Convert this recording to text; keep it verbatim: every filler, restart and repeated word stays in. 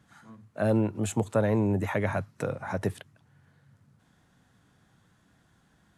أنا مش مقتنعين إن دي حاجة هت... هتفرق.